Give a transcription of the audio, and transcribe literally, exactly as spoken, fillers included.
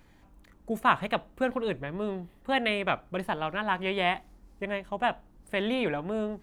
กูฝากให้กับเพื่อนคนอื่นไหมมึงเพื่อนในแบบบริษัทเราน่ารักเยอะแยะยังไงเขาแบบเฟรนลี่อยู่แล้วมึง